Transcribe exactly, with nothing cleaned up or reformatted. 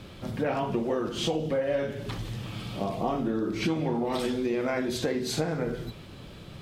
down to where it's so bad uh, under Schumer running the United States Senate